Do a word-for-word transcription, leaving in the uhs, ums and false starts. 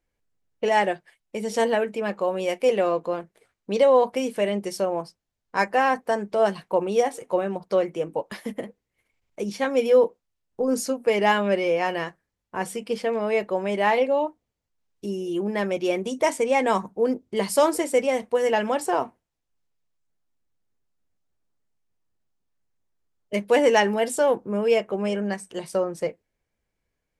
Claro, esa ya es la última comida, qué loco. Mira vos, qué diferentes somos. Acá están todas las comidas, comemos todo el tiempo. Y ya me dio un súper hambre, Ana. Así que ya me voy a comer algo y una meriendita sería, no, un, las once sería después del almuerzo. Después del almuerzo me voy a comer unas las once.